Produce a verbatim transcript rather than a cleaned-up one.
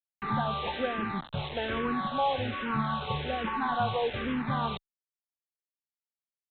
Man, when it's morning time, last night I wrote these on